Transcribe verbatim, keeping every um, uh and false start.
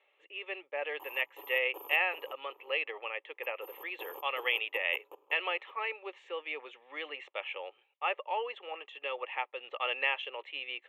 Even better the next day and a month later when I took it out of the freezer on a rainy day. And my time with Sylvia was really special. I've always wanted to know what happens on a national T V